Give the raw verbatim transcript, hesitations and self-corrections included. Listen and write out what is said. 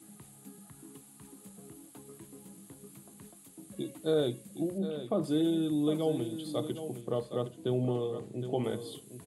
É, o o que fazer legalmente, saca? Tipo, pra, pra ter uma, um comércio.